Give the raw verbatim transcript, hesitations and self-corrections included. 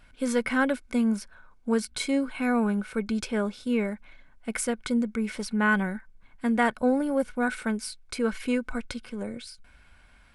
His account of things was too harrowing for detail here, except in the briefest manner, and that only with reference to a few particulars.